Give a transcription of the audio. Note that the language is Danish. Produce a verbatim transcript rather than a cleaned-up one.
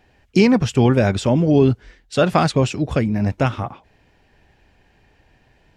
Inde på stålværkets område, så er det faktisk også ukrainerne, der har